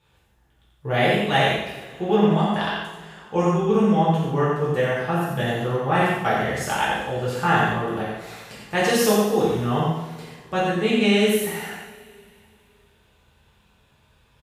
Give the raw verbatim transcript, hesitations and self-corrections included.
right? Like, who wouldn't want that? Or who wouldn't want to work with their husband or wife by their side all the time? Or like, that's just so cool, you know? But the thing is,